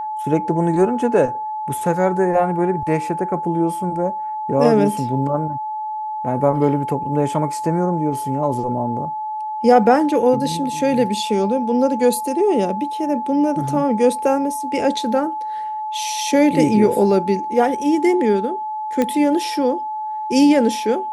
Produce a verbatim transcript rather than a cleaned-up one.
Sürekli bunu görünce de bu sefer de yani böyle bir dehşete kapılıyorsun ve ya diyorsun Evet. bunlar ne? Yani ben böyle bir toplumda yaşamak istemiyorum diyorsun ya o zaman da. Ya bence orada şimdi Bilmiyorum şöyle yani. bir şey oluyor. Bunları gösteriyor ya. Bir kere Hı bunları hı. tamam göstermesi bir açıdan şöyle İyi iyi diyorsun. olabilir. Yani iyi demiyorum. Kötü yanı şu. İyi yanı şu.